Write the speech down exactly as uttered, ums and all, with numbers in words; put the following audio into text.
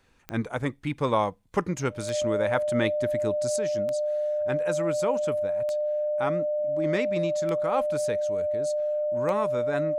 And I think people are put into a position where they have to make difficult decisions. And as a result of that, um, we maybe need to look after sex workers rather than